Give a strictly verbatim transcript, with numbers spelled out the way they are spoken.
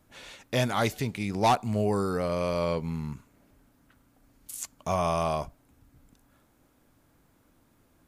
And I think a lot more um, uh,